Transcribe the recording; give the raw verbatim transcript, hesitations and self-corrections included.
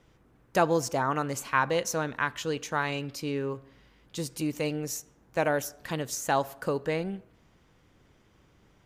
doubles down on this habit. So I'm actually trying to just do things that are kind of self-coping